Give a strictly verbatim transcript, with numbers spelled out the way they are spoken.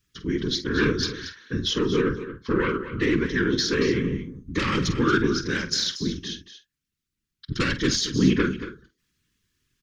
sweet as there is. And so there, for what David here is saying, God's word is that sweet. In fact, it's sweeter